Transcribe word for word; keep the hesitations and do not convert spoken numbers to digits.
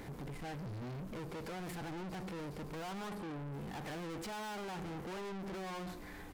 utilizar uh-huh. este, todas las herramientas que, que podamos y a través de charlas, de encuentros,